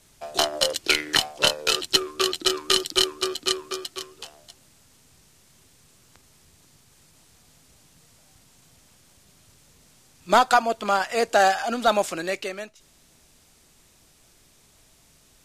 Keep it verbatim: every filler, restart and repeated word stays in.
Makamotma eta anumza mofuna nekement